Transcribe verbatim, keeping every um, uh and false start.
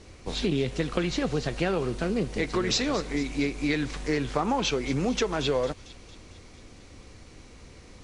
Sí, este, el Coliseo fue saqueado brutalmente. El Coliseo y, y, y el, el famoso y mucho mayor